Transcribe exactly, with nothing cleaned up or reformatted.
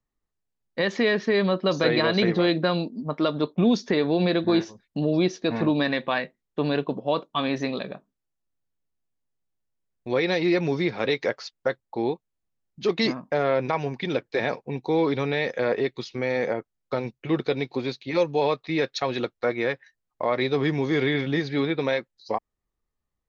ऐसे ऐसे मतलब सही बात, वैज्ञानिक सही जो बात। एकदम मतलब जो क्लूज थे वो मेरे को इस हम्म। मूवीज के थ्रू हम्म। मैंने पाए। तो मेरे को बहुत अमेजिंग लगा। वही ना, ये मूवी हर एक एक्सपेक्ट को जो कि हाँ। अ, नामुमकिन लगते हैं उनको इन्होंने अ, एक उसमें कंक्लूड करने की कोशिश की है, और बहुत ही अच्छा मुझे लगता गया है। और ये तो भी मूवी री रिलीज भी हुई थी, तो मैं